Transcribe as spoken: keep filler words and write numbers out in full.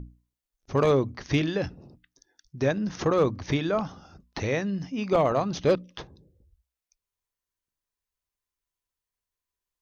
Fløgfille. Den fløgfilla, ten i galan støtt.